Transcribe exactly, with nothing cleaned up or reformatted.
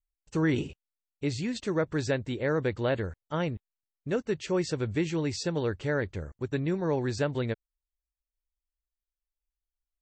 three is used to represent the Arabic letter ayn. Note the choice of a visually similar character, with the numeral resembling a